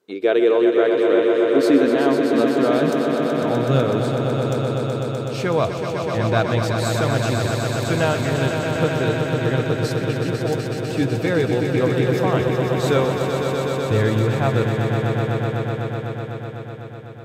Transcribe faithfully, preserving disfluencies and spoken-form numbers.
You got to get all your brackets ready. We'll see that now, left, right, all those show up, and that makes it so much easier. So now you're going to put the you're going to put the speed equal to the variable you already defined. So there you have it.